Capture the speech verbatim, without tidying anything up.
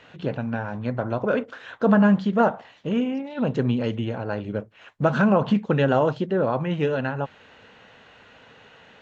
ขี้เกียจนานๆเงี้ยแบบเราก็แบบเฮ้ยก็มานั่งคิดว่าเอ๊ะมันจะมีไอเดียอะไรหรือแบบบางครั้งเราคิดคนเดียวเราก็คิดได้แบบว่าไม่เยอะอะนะเรา